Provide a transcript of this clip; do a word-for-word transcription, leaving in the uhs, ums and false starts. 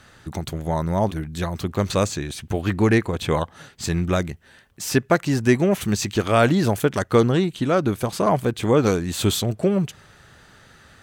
Quand on voit un noir, de dire un truc comme ça, c'est, c'est pour rigoler, quoi, tu vois. C'est une blague. C'est pas qu'il se dégonfle, mais c'est qu'il réalise, en fait, la connerie qu'il a de faire ça, en fait, tu vois. Il se sent compte.